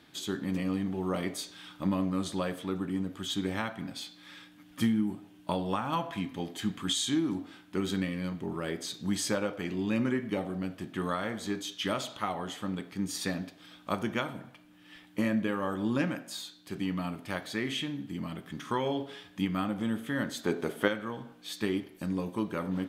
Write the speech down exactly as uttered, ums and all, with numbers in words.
certain inalienable rights, among those life, liberty, and the pursuit of happiness. To allow people to pursue those inalienable rights, we set up a limited government that derives its just powers from the consent of the governed. And there are limits to the amount of taxation, the amount of control, the amount of interference that the federal, state, and local government